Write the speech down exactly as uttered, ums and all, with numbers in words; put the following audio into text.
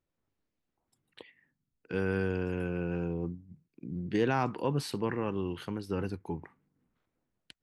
أه بيلعب اه بس بره الخمس دوريات الكبرى.